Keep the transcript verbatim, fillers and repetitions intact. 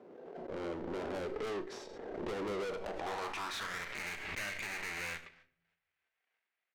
Um, I have aches, don't know that